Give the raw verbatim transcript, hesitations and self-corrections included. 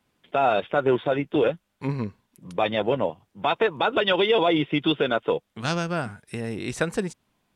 Ez da deusa ditu, eh? Mm-hmm. Baina, bueno, bat, bat baino gehiago bai zituzen atzo. Ba, ba, ba, e, izan zen